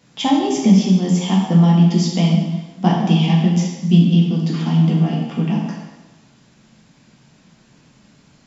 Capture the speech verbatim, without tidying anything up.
Chinese consumers have the money to spend, but they haven't been able to find the right product.